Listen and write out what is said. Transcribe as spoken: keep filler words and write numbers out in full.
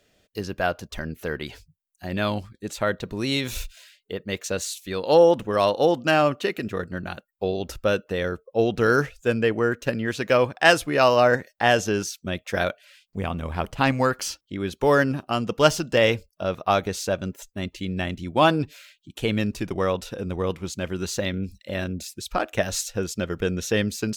is about to turn thirty. I know it's hard to believe. It makes us feel old. We're all old now. Jake and Jordan are not old, but they're older than they were ten years ago, as we all are, as is Mike Trout. We all know how time works. He was born on the blessed day of August seventh, nineteen ninety-one. He came into the world, and the world was never the same. And this podcast has never been the same since